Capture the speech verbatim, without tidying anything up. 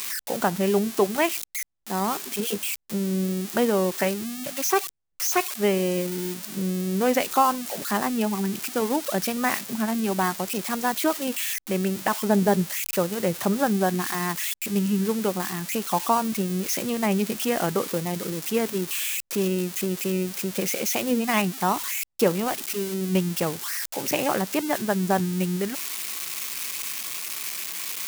cũng cảm thấy lúng túng ấy. Đó, thế thì um, bây giờ cái những cái sách sách về um, nuôi dạy con cũng khá là nhiều, hoặc là những cái group ở trên mạng cũng khá là nhiều. Bà có thể tham gia trước đi để mình đọc dần dần, kiểu như để thấm dần dần là à mình hình dung được là à khi có con thì sẽ như này như thế kia, ở độ tuổi này độ tuổi kia thì thì thì thì thì, thì sẽ sẽ như thế này. Đó, kiểu như vậy thì mình kiểu cũng sẽ gọi là tiếp nhận dần dần. Mình đến lúc